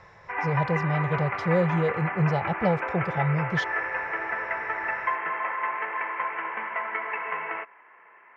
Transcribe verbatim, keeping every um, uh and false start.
So hat das mein Redakteur hier in unser Ablaufprogramm geschrieben.